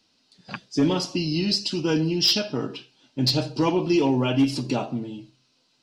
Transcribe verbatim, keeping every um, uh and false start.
They must be used to their new shepherd, and have probably already forgotten me.